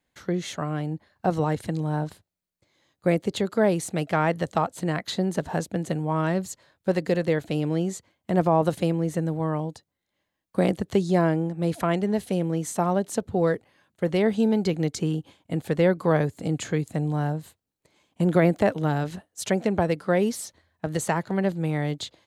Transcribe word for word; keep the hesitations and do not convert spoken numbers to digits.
true shrine of life and love. Grant that your grace may guide the thoughts and actions of husbands and wives for the good of their families and of all the families in the world. Grant that the young may find in the family solid support for their human dignity and for their growth in truth and love. And grant that love, strengthened by the grace of the sacrament of marriage,